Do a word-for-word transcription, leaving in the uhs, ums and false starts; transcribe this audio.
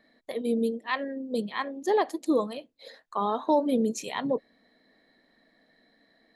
Tại vì mình ăn mình ăn rất là thất thường ấy. Có hôm thì mình chỉ ăn một